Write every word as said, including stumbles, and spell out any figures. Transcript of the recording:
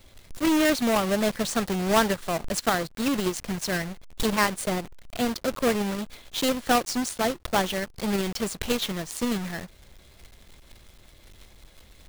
Three years more will make her something wonderful, as far as beauty is concerned, he had said, and accordingly she had felt some slight pleasure in the anticipation of seeing her.